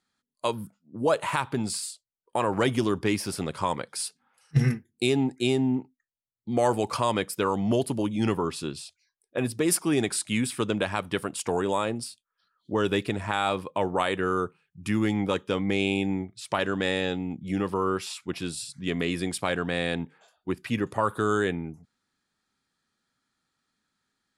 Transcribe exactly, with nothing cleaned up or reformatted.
of what happens on a regular basis in the comics. Mm-hmm. In in Marvel Comics, there are multiple universes, and it's basically an excuse for them to have different storylines where they can have a writer doing like the main Spider-Man universe, which is the Amazing Spider-Man with Peter Parker and